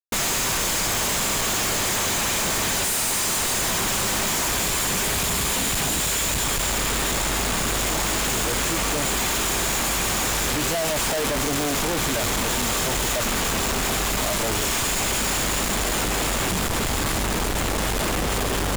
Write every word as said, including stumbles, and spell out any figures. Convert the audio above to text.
Специально ставит от другого профиля, только так образец.